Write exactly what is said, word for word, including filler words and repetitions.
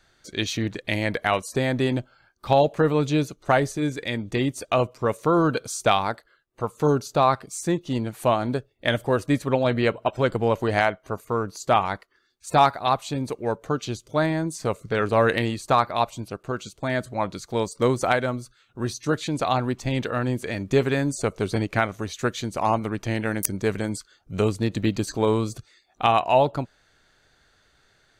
issued and outstanding, call privileges, prices, and dates of preferred stock, preferred stock sinking fund, and of course these would only be applicable if we had preferred stock, stock options or purchase plans. So if there's already any stock options or purchase plans, we want to disclose those items, restrictions on retained earnings and dividends. So if there's any kind of restrictions on the retained earnings and dividends, those need to be disclosed. Uh, all com